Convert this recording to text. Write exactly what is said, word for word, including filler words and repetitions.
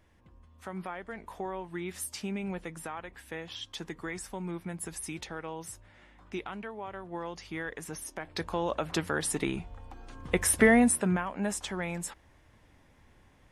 From vibrant coral reefs teeming with exotic fish to the graceful movements of sea turtles, the underwater world here is a spectacle of diversity. Experience the mountainous terrains